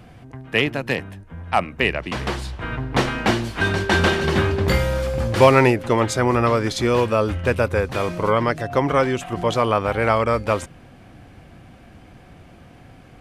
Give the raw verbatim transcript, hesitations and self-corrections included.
Tet a tet, amb Pere Vives. Bona nit, comencem una nova edició del Tet a tet, el programa que Com Ràdio us proposa la darrera hora dels